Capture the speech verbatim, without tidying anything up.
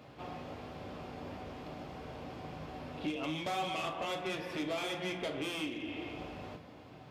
कि अंबा माता के सिवाय भी कभी